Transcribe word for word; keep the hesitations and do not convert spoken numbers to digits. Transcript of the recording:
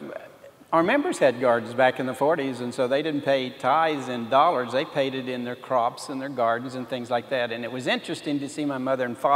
our members had gardens back in the forties, and so they didn't pay tithes in dollars. They paid it in their crops and their gardens and things like that. And it was interesting to see my mother and father